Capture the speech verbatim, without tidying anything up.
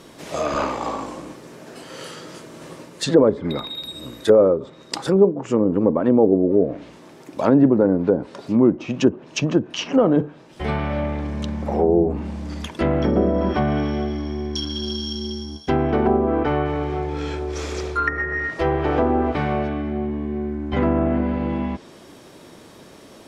아, 진짜 맛있습니다. 제가 생선국수는 정말 많이 먹어보고 많은 집을 다녔는데 국물 진짜 진짜 진하네. 오.